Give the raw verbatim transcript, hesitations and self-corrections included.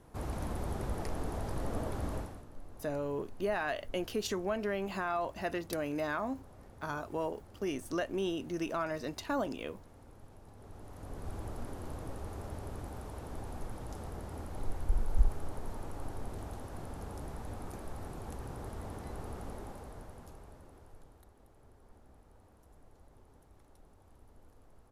So, yeah, in case you're wondering how Heather's doing now, uh, well, please let me do the honors in telling you.